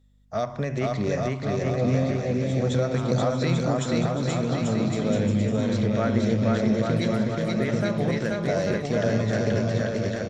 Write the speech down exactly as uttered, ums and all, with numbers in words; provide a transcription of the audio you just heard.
आपने देख लिया देख लिया सोच रहा था कि आपसे ही आपसे ही मूवी के बारे में, उसके बाद ही उसके बाद ही ऐसा बहुत लगता है थिएटर में जाके लगता है।